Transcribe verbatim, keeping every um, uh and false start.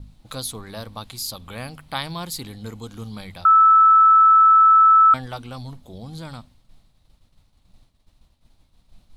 तुका सोडल्यार बाकी सगळ्यांक टायमार सिलिंडर बदलून मेळटा. लागला म्हूण कोण जाणा.